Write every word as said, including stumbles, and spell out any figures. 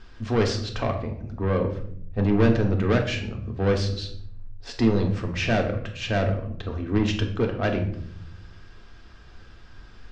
voices talking in the grove, and he went in the direction of the voices, stealing from shadow to shadow until he reached a good hiding place.